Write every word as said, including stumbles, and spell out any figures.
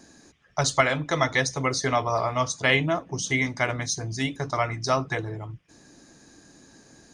Esperem que amb aquesta versió nova de la nostra eina us sigui encara més senzill catalanitzar el Telegram.